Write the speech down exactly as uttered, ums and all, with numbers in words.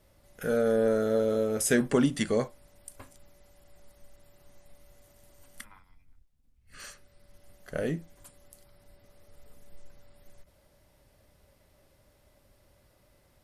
Eh, sei un politico? Ok.